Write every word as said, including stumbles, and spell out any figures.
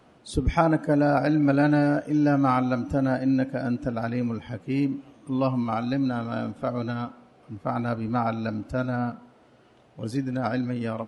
سبحانك لا علم لنا إلا ما علمتنا إنك أنت العليم الحكيم. اللهم علمنا ما ينفعنا وانفعنا بما علمتنا وزدنا علما يا رب.